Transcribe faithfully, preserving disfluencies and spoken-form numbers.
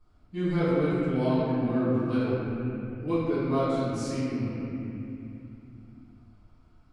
You have lived long and learned little, looked at much and seen little.